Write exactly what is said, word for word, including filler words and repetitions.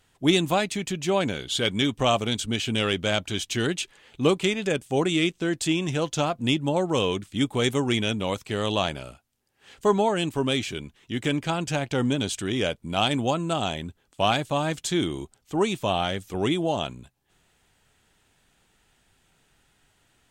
We invite you to join us at New Providence Missionary Baptist Church, located at forty-eight thirteen Hilltop Needmore Road, Fuquay Varina, North Carolina. For more information, you can contact our ministry at nine one nine, five five two, three five three one.